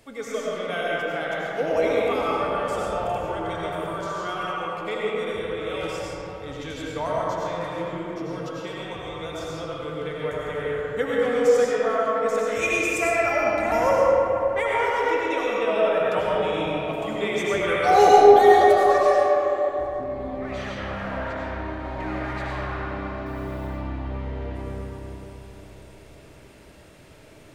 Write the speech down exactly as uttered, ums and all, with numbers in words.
We get something good out of these Packers. Oh, eighty-five yards off the rip in the first round. Okay, but everybody else is just garbage man. George Kittle, I mean, that's another good pick right there. Here we go in the second round. It's an eighty-seven Odell. Man, why are they giving the Odell that I don't need a few days later? Oh, man.